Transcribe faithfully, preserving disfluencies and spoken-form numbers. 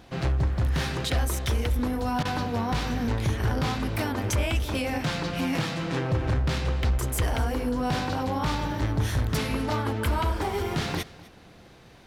Just give me what I want. How long it gonna take here, here to tell you what I want? Do you wanna call it?